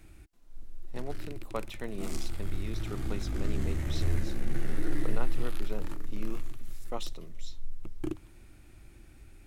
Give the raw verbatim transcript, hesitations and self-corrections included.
Hamilton quaternions can be used to replace many matrices, but not to represent few frustums.